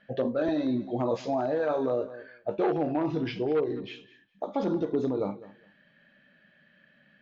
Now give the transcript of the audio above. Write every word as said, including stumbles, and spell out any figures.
também, com relação a ela, até o romance dos dois. Dá pra fazer muita coisa melhor.